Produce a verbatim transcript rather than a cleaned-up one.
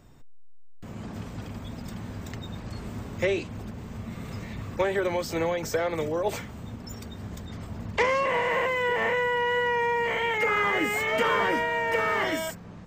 Hey, want to hear the most annoying sound in the world?